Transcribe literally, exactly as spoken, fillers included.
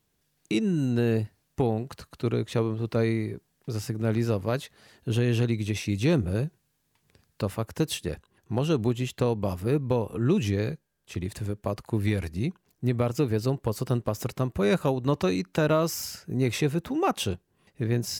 Inny punkt, który chciałbym tutaj zasygnalizować, że jeżeli gdzieś jedziemy, to faktycznie może budzić to obawy, bo ludzie, czyli w tym wypadku wierni, nie bardzo wiedzą, po co ten pastor tam pojechał. No to i teraz niech się wytłumaczy. Więc